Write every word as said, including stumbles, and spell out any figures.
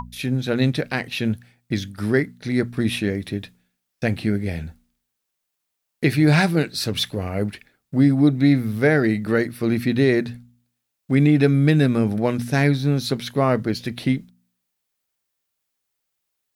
questions and interaction is greatly appreciated. Thank you again. If you haven't subscribed, we would be very grateful if you did. We need a minimum of one thousand subscribers to keep